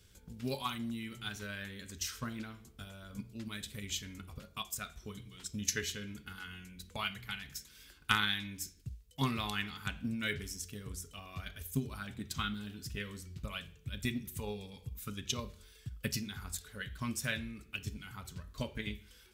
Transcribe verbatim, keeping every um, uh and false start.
what I knew as a as a trainer, um, all my education up, up to that point was nutrition and biomechanics. And online, I had no business skills. Uh, I thought I had good time management skills, but I, I didn't for for the job. I didn't know how to create content. I didn't know how to write copy.